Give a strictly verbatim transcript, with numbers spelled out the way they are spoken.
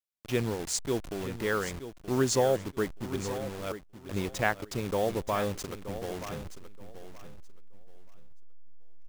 generals skillful and daring, were resolved to break through the northern left, and the attack attained all the violence of a convulsion.